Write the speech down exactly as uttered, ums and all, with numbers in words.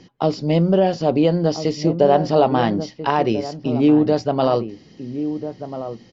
Els membres havien de ser ciutadans alemanys, aris i lliures de malaltia.